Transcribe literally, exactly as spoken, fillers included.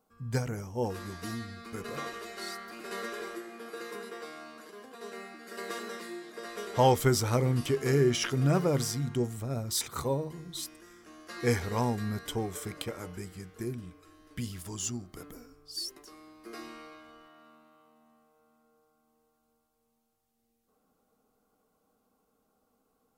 درهای او ببست. حافظ هر آن که عشق نورزید و وصل خواست، احرام طوف کعبه دل بی وضو ببست.